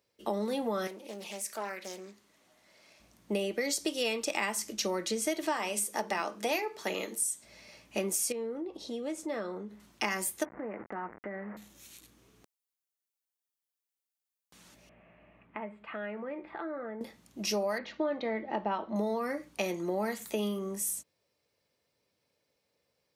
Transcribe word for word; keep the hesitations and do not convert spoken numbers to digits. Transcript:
only one in his garden. Neighbors began to ask George's advice about their plants, and soon he was known as the plant doctor. As time went on, George wondered about more and more things.